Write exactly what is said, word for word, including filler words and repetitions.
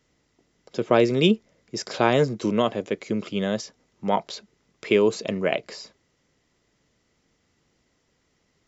surprisingly his clients do not have vacuum cleaners mops pails and rags